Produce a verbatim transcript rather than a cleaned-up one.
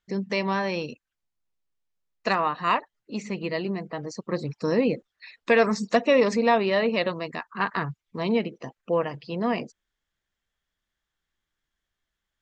de un tema de trabajar y seguir alimentando ese proyecto de vida. Pero resulta que Dios y la vida dijeron, venga, ah, ah, no, señorita, por aquí no es.